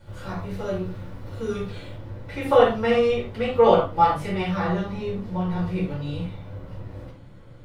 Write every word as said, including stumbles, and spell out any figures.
ค่ะพี่เฟิร์นคือพี่เฟิร์นไม่ไม่โกรธบอลใช่ไหมคะเรื่องที่บอลทำผิดวันนี้